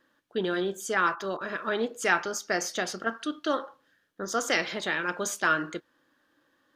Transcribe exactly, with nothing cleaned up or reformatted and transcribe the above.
Quindi ho iniziato, eh, ho iniziato spesso, cioè soprattutto, non so se cioè, è una costante.